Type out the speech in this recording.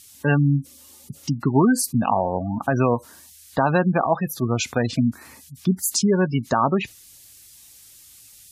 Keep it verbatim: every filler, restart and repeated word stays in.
ähm, die größten Augen, also da werden wir auch jetzt drüber sprechen. Gibt es Tiere, die dadurch